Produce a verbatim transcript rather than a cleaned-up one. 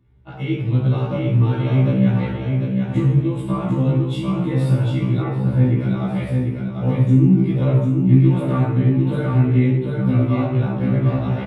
ایک مطلب ایک مالی دریا ہے جو ہندوستان اور چین کے سرحدی علاقوں سے نکلتا ہے اور جنوب کی طرف ہندوستان میں اتراکھنڈ کے گڑھوال علاقے میں بہتا ہے۔